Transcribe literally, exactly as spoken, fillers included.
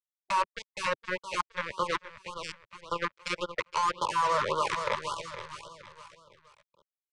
on our election.